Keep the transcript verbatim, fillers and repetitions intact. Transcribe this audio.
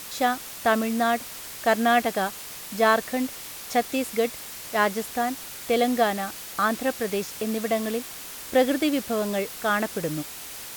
ഒഡീഷ, തമിഴ്നാട്, കർണാടക, ജാർഖണ്ഡ്, ഛത്തീസ്ഗഡ്, രാജസ്ഥാൻ, തെലങ്കാന, ആന്ധ്രാപ്രദേശ് എന്നിവിടങ്ങളിൽ പ്രകൃതിവിഭവങ്ങൾ കാണപ്പെടുന്നു.